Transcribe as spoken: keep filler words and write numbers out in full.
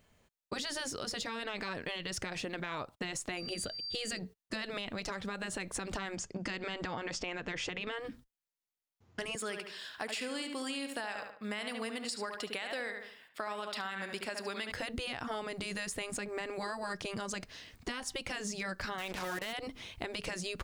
which is just, so Charlie and I got in a discussion about this thing. He's he's a good man. We talked about this, like sometimes good men don't understand that they're shitty men. And he's like, I truly believe that men and women just work together for all of time. And because women could be at home and do those things like men were working, I was like, that's because you're kind-hearted and because you